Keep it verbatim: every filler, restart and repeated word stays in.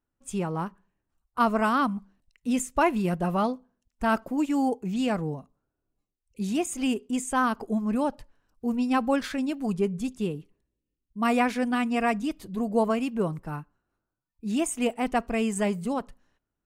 тела, Авраам исповедовал такую веру: если Исаак умрет, у меня больше не будет детей. Моя жена не родит другого ребенка. Если это произойдет,